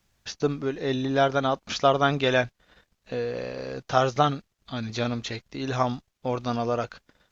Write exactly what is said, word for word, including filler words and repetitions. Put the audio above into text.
İşte böyle ellilerden altmışlardan gelen eee, tarzdan hani canım çekti. İlham oradan alarak